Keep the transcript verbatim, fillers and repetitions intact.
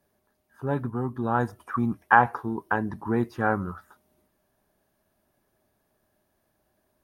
Flaggburgh lies between Achill and Great Yarmouth.